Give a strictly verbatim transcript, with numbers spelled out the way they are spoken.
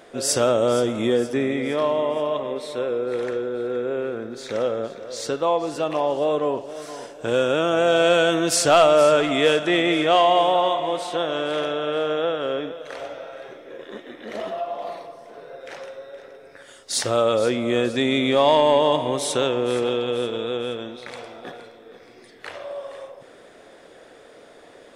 سیدی یا حسین. صدا بزن آقا رو. سیدی یا حسین، سیدی یا حسین.